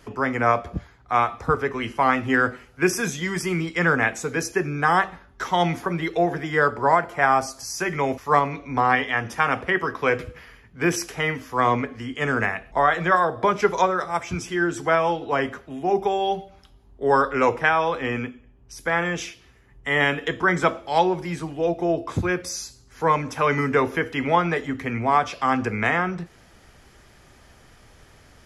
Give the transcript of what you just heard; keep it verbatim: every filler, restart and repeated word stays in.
Bring it up uh, perfectly fine here. This is using the internet. So this did not come from the over-the-air broadcast signal from my antenna paperclip. This came from the internet. All right, and there are a bunch of other options here as well, like local or local in Spanish. And it brings up all of these local clips from Telemundo fifty-one that you can watch on demand.